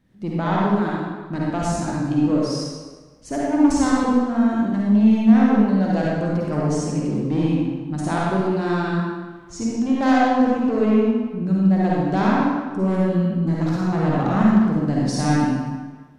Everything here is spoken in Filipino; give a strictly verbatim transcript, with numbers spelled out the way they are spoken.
Ti bago nga manpas na antigos. Sa na masakot nga nanginawin na nagarbo ti kawas sa itubig. Masakot nga simple lang na ito'y ngam nalagda kung nalakamalaban kung dalusan.